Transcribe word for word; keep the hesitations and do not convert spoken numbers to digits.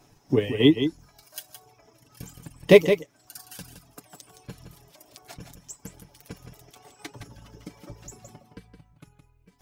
Wait. Take, take it.